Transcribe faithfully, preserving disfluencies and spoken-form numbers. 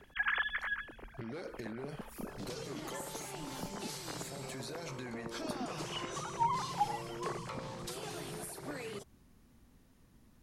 Le et le Doppelkopf font usage de huit.